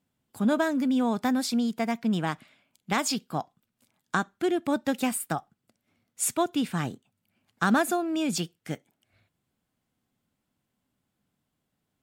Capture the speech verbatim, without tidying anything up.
この番組をお楽しみいただくには、ラジコ、アップルポッドキャスト、スポティファイ、アマゾンミュージック、